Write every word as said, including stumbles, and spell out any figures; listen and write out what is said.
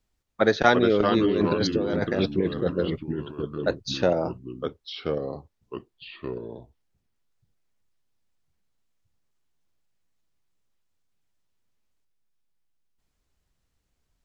परेशानी होगी परेशानी होगी इंटरेस्ट वगैरह इंटरेस्ट कैलकुलेट वगैरह करने में। कैलकुलेट करने में। अच्छा। अच्छा। अच्छा।